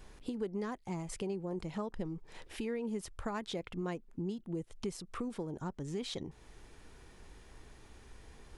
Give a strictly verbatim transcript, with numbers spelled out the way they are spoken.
He would not ask anyone to help him, fearing his project might meet with disapproval and opposition.